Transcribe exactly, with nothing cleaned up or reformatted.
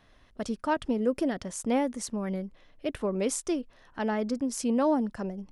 But he caught me looking at a snare this morning. It were misty, and I didn't see no one coming.